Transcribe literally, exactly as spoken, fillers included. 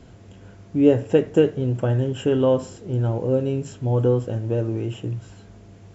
we have factored in financial loss in our earnings models and valuations